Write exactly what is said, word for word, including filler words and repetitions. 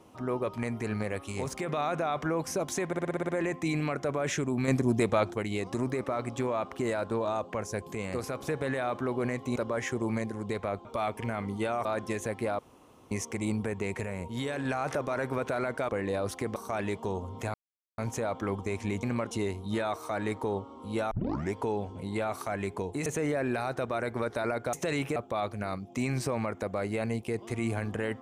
आप लोग अपने दिल में रखिए। उसके बाद आप लोग सबसे पहले तीन मरतबा शुरू में दुरूद पाक पढ़िए। दुरूद पाक जो आपके याद हो आप पढ़ सकते हैं। तो सबसे पहले आप लोगों ने तीन मरतबा शुरू में दुरूद पाक पाक नाम या जैसा कि आप स्क्रीन पे देख रहे हैं, ये अल्लाह तबारक व तआला का पढ़ लिया। उसके बाद खालिक को ध्यान से आप लोग देख लीजिए, मर्चे या खालिको या लिको या खालिको, इससे ये अल्लाह तबारक व तआला का इस तरीके का पाक नाम तीन सौ मरतबा यानी कि तीन सौ